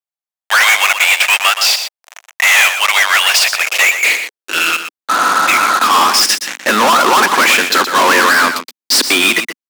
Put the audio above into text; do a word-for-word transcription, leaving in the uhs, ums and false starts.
Where do you want to be in twelve months? And what do we realistically think? Cost. And a lot, a lot of questions are probably around speed.